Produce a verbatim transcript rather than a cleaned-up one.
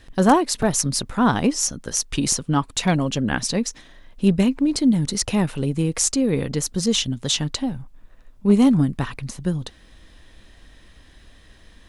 As I expressed some surprise at this piece of nocturnal gymnastics, he begged me to notice carefully the exterior disposition of the chateau. We then went back into the building.